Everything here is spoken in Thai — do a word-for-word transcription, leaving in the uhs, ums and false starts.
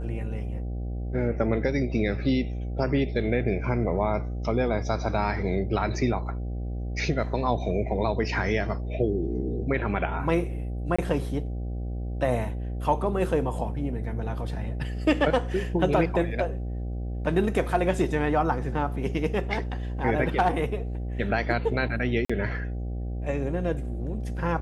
เรียนอะไรเงี้ยเออแต่มันก็จริงๆอ่ะพี่ถ้าพี่เป็นได้ถึงขั้นแบบว่าเขาเรียกอะไรศาสดาแห่งร้านซีล็อกอ่ะที่แบบต้องเอาของของเราไปใช้อ่ะแบบโหไม่ธรรมดาไม่ไม่เคยคิดแต่เขาก็ไม่เคยมาขอพี่เหมือนกันเวลาเขาใช้อ่ะตอนตอนตอนนี้เก็บค่าลิขสิทธิ์ใช่ไหมย้อนหลังสิบห้าปีคือถ้าเก็บเก็บได้ก็น่าจะได้เยอะอยู่นะเออนั่นน่ะสิบห้า